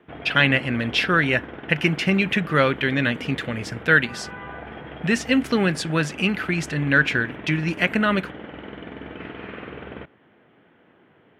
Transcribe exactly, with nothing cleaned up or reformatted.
China and Manchuria had continued to grow during the nineteen twenties and thirties. This influence was increased and nurtured due to the economic